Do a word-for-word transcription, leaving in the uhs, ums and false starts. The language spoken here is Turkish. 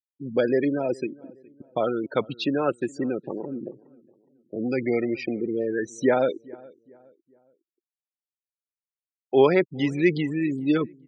Balerina ase- pardon, Cappuccino Assassino, tamam mı? Onu da görmüşümdür böyle. Siyah, o hep gizli gizli izliyor